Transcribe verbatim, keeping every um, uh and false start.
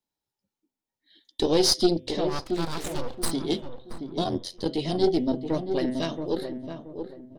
Does dim celf a pharmacy, ond dydy hynny ddim yn broblem fawr.